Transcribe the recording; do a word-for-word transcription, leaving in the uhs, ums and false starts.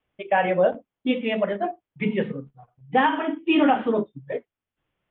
के कार्य भयो के के पढ्यो त वित्तीय स्रोत जहाँ पनि तीनवटा स्रोत हुन्छ है